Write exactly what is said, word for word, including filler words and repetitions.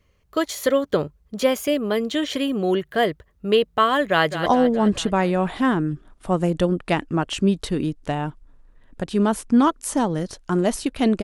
कुछ स्रोतों, जैसे मंजुश्री मूलकल्प में पाल राजवंश All want to buy your ham, for they don't get much meat to eat there. But you must not sell it unless you can